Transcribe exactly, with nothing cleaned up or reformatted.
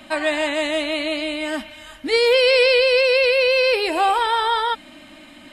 carry me home.